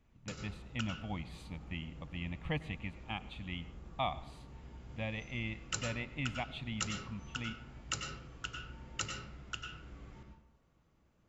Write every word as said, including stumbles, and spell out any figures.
that this inner voice of the of the inner critic is actually us, that it is that it is actually the complete